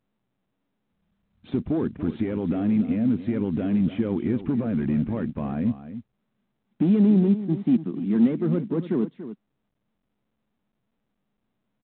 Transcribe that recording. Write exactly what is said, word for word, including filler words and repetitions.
Support for Seattle Dining and the Seattle Dining Show is provided in part by B and E Meats and Seafood, your neighborhood butcher with